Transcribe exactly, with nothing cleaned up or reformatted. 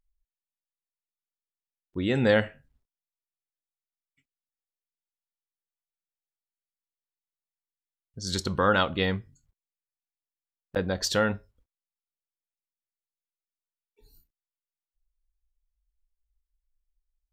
We in there. This is just a burnout game. Head next turn.